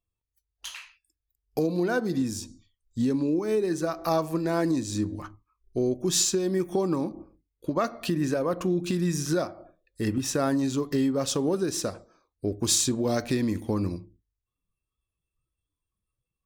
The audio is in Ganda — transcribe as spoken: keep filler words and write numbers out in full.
Omulabirizi ye muweereza avunaanyizibwa okussa emikono ku bakkiriza abatuukirizza ebisaanyizo ebibasobozesa okussibwako emikono.